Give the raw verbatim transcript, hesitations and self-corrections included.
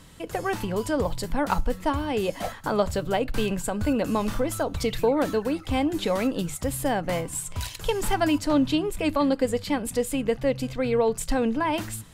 that revealed a lot of her upper thigh, a lot of leg being something that Mum Kris opted for at the weekend during Easter service. Kim's heavily torn jeans gave onlookers a chance to see the thirty-three-year-old's toned legs,